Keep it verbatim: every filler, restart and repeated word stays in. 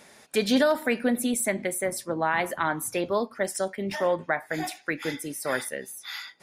Digital frequency synthesis relies on stable crystal-controlled reference frequency sources.